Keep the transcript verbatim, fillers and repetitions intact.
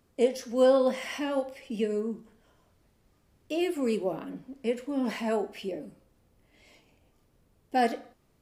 It will help you, everyone, it will help you. But